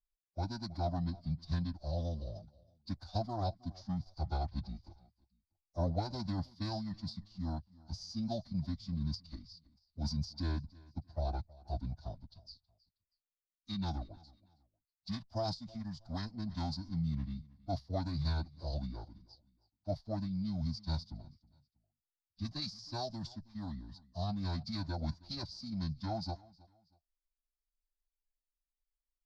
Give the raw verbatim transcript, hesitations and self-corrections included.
whether the government intended all along to cover up the truth about Haditha, or whether their failure to secure a single conviction in this case was instead the product of incompetence. In other words, did prosecutors grant Mendoza immunity before they had all the evidence, before they knew his testimony? Did they sell their superiors on the idea that with K F C Mendoza